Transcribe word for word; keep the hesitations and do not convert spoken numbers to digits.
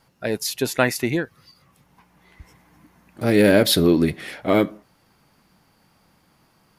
it's just nice to hear. Oh, yeah, absolutely. Uh,